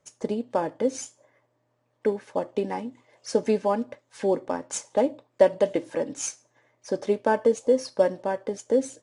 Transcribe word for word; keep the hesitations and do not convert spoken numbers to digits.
three part is two forty-nine. So we want four parts, right? That's the difference. So three part is this, one part is this,